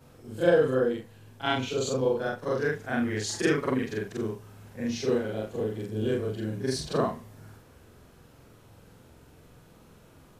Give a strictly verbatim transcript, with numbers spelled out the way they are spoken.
very, very anxious about that project, and we are still committed to ensuring that that project is delivered during this term.